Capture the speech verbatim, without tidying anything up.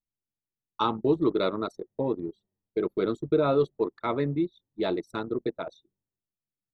Ambos lograron hacer podios, pero fueron superados por Cavendish y Alessandro Petacchi.